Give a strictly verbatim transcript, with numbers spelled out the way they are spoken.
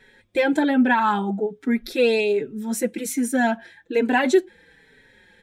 tenta lembrar algo, porque você precisa lembrar de